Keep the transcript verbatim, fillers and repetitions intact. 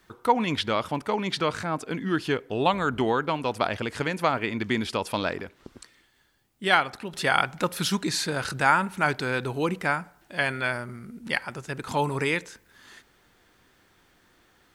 Koningsdag, want Koningsdag gaat een uurtje langer door dan dat we eigenlijk gewend waren in de binnenstad van Leiden. Ja, dat klopt. Ja. Dat verzoek is uh, gedaan vanuit de, de horeca en um, ja, dat heb ik gehonoreerd.